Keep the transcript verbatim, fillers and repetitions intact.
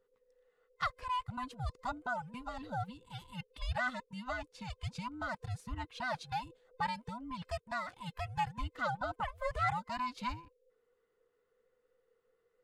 આ ક્રેક મજબૂત કમ્પાઉન્ડ દિવાલ હોવી એ એટલી રાહતની વાત છે કે જે માત્ર સુરક્ષા જ નહીં પરંતુ મિલકતના એકંદર દેખાવમાં પણ વધારો કરે છે.